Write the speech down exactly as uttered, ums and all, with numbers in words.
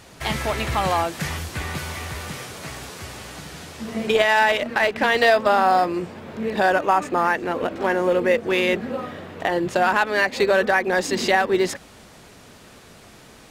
And Courtney Conalog. Yeah, I, I kind of um, heard it last night and it went a little bit weird. And so I haven't actually got a diagnosis yet. We just